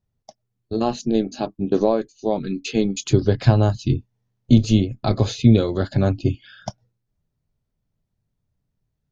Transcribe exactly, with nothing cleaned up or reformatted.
Last names have been derived from and changed to Recanati, for example Agostino Recanati.